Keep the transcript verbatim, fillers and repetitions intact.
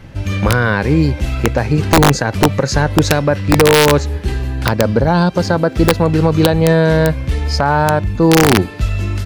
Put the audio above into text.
Mari kita hitung satu persatu sahabat Kidos. Ada berapa sahabat Kidos mobil-mobilannya? Satu,